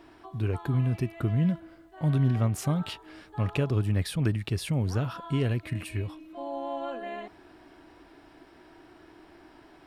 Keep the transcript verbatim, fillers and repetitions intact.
de la communauté de communes en deux mille vingt-cinq dans le cadre d'une action d'éducation aux arts et à la culture.